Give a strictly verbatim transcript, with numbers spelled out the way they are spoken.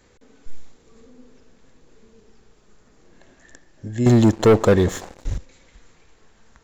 вилли токарев